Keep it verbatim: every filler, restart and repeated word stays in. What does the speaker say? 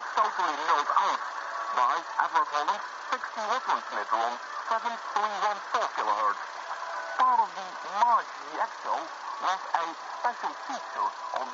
totally milled out by Atlas Holland sixty reference meter on seven three one four kilohertz. Part of the March V X O was a special feature on